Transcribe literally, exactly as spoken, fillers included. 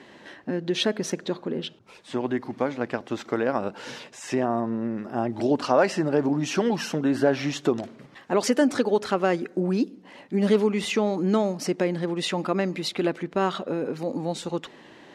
de chaque secteur collège. Ce redécoupage de la carte scolaire, c'est un, un gros travail, c'est une révolution ou ce sont des ajustements ? Alors c'est un très gros travail, oui. Une révolution, non, c'est pas une révolution quand même, puisque la plupart euh, vont, vont se retrouver.